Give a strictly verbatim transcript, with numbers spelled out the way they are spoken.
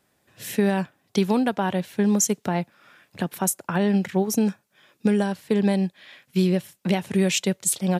für die wunderbare Filmmusik bei, ich glaube, fast allen Rosenmüller-Filmen, wie Wer früher stirbt, ist länger